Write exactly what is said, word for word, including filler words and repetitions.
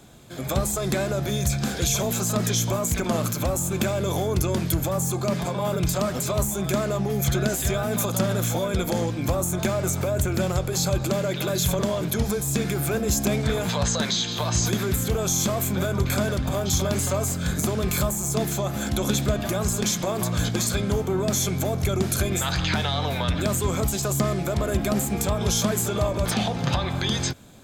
Was ein geiler Beat, ich hoffe es hat dir Spaß gemacht. Was ne geile Runde und du warst sogar paar Mal im Takt. Was ein geiler Move, du lässt dir einfach deine Freunde voten. Was ein geiles Battle, dann hab ich halt leider gleich verloren. Du willst hier gewinnen, ich denk mir, was ein Spaß. Wie willst du das schaffen, wenn du keine Punchlines hast? So ein krasses Opfer, doch ich bleib ganz entspannt. Ich trink Noble Russian Wodka, du trinkst, ach keine Ahnung Mann. Ja, so hört sich das an, wenn man den ganzen Tag nur Scheiße labert. Pop-Punk-Beat.